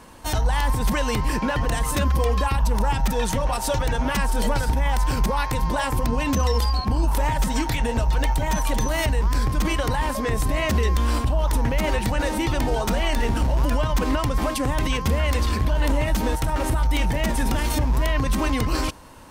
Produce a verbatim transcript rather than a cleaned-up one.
Alas, it's really never that simple. Dodging raptors, robots serving the masters, running past rockets, blast from windows. Move fast so you can end up in a casket, planning to be the last man standing. Hard to manage when there's even more landing. Overwhelming numbers, but you have the advantage. Gun enhancements, time to stop the advances. Maximum damage when you